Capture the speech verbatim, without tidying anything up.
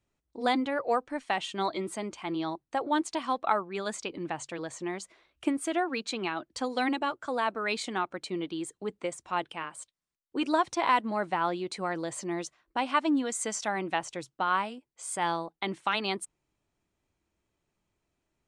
Lender or professional in Centennial that wants to help our real estate investor listeners, consider reaching out to learn about collaboration opportunities with this podcast. We'd love to add more value to our listeners by having you assist our investors buy, sell, and finance